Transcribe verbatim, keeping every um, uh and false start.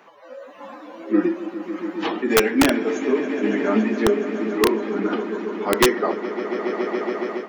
ನೋಡಿ, ಇದು ಎರಡನೇ ಅಂತಸ್ತು. ಇಲ್ಲಿ ಗಾಂಧೀಜಿಯವರು ಹಾಗೆ ಪ್ರಾಪ್ತ.